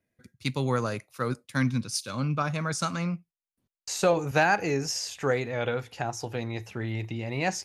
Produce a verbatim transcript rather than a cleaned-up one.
people were like froze, turned into stone by him or something? So that is straight out of Castlevania three, the N E S